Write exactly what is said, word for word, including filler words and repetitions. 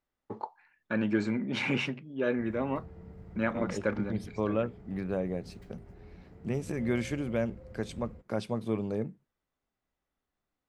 Çok hani gözüm gelmedi ama ne Ha, yapmak isterdim ekstrem demek sporlar isterdim. güzel gerçekten. Neyse görüşürüz, ben kaçmak kaçmak zorundayım.